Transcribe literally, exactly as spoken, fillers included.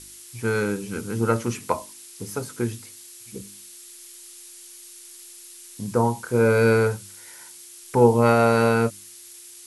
Je, je, je la touche pas. C'est ça ce que je dis. Je- Donc, euh, pour, euh,